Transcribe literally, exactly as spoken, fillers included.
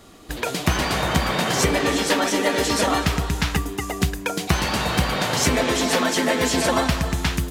现在流行什么？现在流行什么？现在流行什么？现在流行什么？